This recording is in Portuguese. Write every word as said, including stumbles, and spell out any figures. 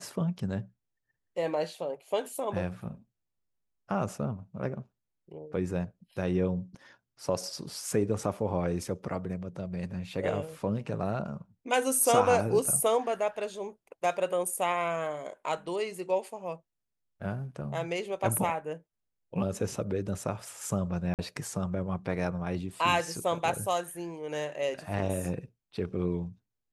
funk, né? É mais funk. Funk É, samba. fa- ah, samba, legal. Hum, Pois é, daí eu só s- sei dançar forró, esse é o problema também, né? Chegar é. funk lá, Mas o samba, sarrado e o tal. samba dá pra jun... dá para dançar a dois igual o forró. Ah, A então, mesma é bom. passada. O lance é saber dançar samba, né? Acho que samba é uma pegada mais Ah, de difícil, tá sambar ligado? sozinho, né? É difícil. É, tipo.